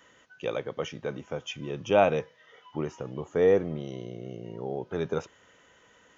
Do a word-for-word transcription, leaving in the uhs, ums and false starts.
che ha la capacità di farci viaggiare pure stando fermi o teletrasportare